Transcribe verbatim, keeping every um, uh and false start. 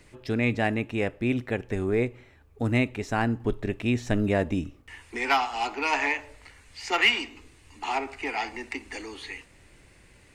चुने जाने की अपील करते हुए उन्हें किसान पुत्र की संज्ञा दी। मेरा आग्रह है सभी भारत के राजनीतिक दलों से